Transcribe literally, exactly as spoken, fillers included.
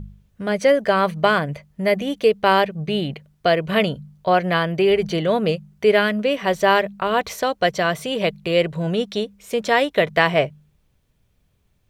मजलगाँव बांध, नदी के पार बीड, परभणी और नांदेड़ जिलों में तिरानवे हजार आठ सौ पचासी हेक्टेयर भूमि की सिंचाई करता है।